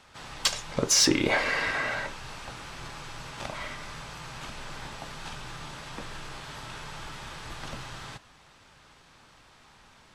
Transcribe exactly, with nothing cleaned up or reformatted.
Let's see.